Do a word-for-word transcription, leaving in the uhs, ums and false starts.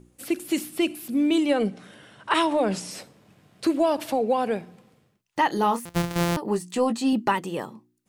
sixty-six million hours to walk for water. That last was Georgie Badial.